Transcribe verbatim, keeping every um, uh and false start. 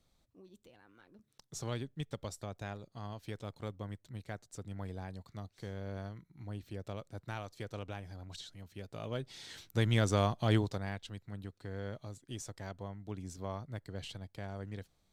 Úgy ítélem meg. Szóval, hogy mit tapasztaltál a fiatalkorodban, amit mondjuk át tudsz adni mai lányoknak, mai fiatal, tehát nálad fiatalabb lányoknak, mert most is nagyon fiatal vagy, de hogy mi az a, a jó tanács, amit mondjuk az éjszakában bulizva ne kövessenek el, vagy mire